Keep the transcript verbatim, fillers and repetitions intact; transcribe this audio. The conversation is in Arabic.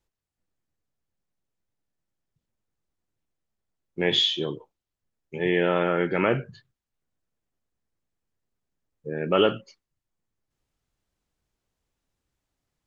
ماشي يلا. هي جماد. آه، بلد.